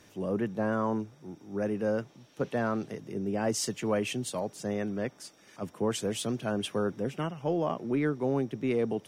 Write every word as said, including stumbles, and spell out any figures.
floated down, ready to put down in the ice situation, salt, sand mix. Of course, there's sometimes where there's not a whole lot we are going to be able